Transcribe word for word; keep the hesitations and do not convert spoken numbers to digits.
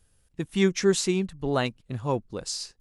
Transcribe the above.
The future seemed blank and hopeless.